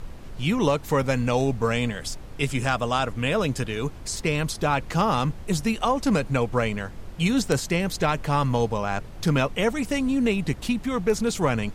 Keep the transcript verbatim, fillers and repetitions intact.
You look for the no-brainers. If you have a lot of mailing to do, Stamps dot com is the ultimate no-brainer. Use the Stamps dot com mobile app to mail everything you need to keep your business running